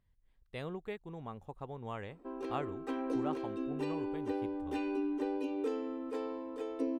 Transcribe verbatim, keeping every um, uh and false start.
তেওঁলোকে কোনো মাংস খাব নোৱাৰে আৰু সুৰা সম্পূৰ্ণৰূপে নিষিদ্ধ।